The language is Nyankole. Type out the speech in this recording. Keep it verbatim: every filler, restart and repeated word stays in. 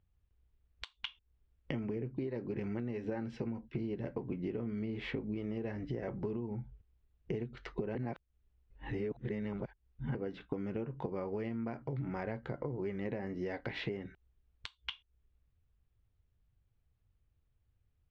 Embwa erikwiragura erimu nezaanisa omupiira oguri omu maisho gwiine erangi ya bururu erikutukura bagikomire orukoba rw'embwa omu maraka orwine erangi ya kashenda.